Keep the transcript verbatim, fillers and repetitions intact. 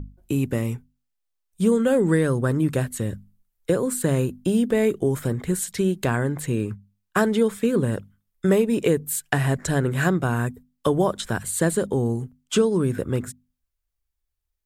eBay. You'll know real when you get it. It'll say eBay Authenticity Guarantee. And you'll feel it. Maybe it's a head-turning handbag, a watch that says it all, jewelry that makes